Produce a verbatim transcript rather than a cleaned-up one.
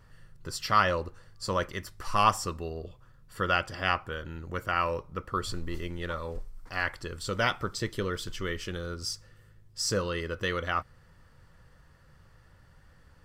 this child. So like it's possible for that to happen without the person being, you know, active. So that particular situation is silly that they would have.